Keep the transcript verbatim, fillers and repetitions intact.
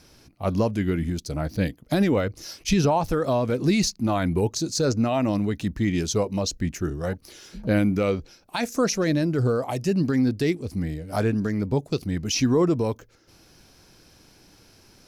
I'd love to go to Houston, I think. Anyway, she's author of at least nine books. It says nine on Wikipedia, so it must be true, right? And uh, I first ran into her. I didn't bring the date with me. I didn't bring the book with me, but she wrote a book